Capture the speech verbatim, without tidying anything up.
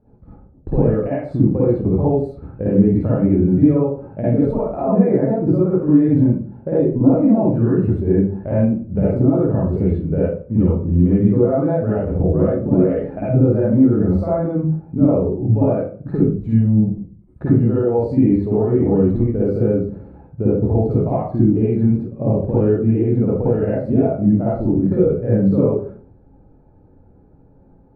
player X who plays for the Colts and maybe trying to get a new deal. And guess what? Oh, hey, I got this other free agent. Hey, let me know if you're interested. And that's another conversation that, you know, you maybe go down that rabbit hole, right? Right. And does that mean they're going to sign him? No. But could you could you very well see a story or a tweet that says that the Colts have talked to agent of player, the agent of player X? Yeah, you absolutely could. And so